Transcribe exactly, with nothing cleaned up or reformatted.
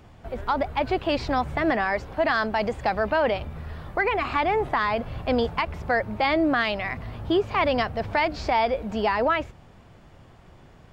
Is all the educational seminars put on by Discover Boating. We're going to head inside and meet expert Ben Miner. He's heading up the Fred Shed D I Y.